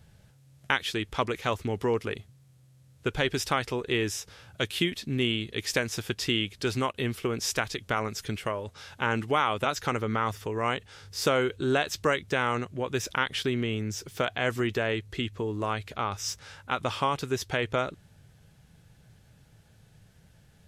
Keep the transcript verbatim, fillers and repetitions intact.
actually public health more broadly. The paper's title is Acute Knee Extensor Fatigue Does Not Influence Static Balance Control. And wow, that's kind of a mouthful, right? So let's break down what this actually means for everyday people like us. At the heart of this paper